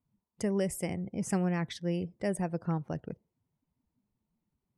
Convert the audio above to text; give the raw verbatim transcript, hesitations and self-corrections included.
to listen if someone actually does have a conflict with